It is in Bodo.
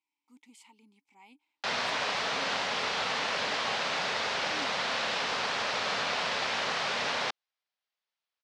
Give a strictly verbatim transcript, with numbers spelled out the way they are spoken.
गोथैसालिनिफ्राय